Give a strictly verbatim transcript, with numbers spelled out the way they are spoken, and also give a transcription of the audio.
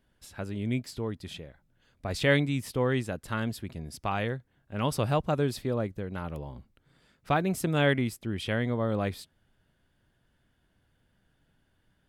has a unique story to share. By sharing these stories, at times we can inspire and also help others feel like they're not alone. Finding similarities through sharing of our life